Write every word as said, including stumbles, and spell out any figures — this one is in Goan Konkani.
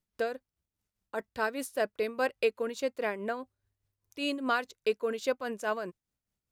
तर, अठ्ठावीस सप्टेंबर एकुणशें त्र्याण्णव, तीन मार्च एकुणशें पंचावन